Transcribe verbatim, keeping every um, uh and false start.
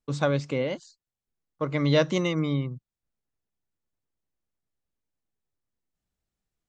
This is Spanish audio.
¿Tú sabes qué es? Porque mi- ya tiene mi...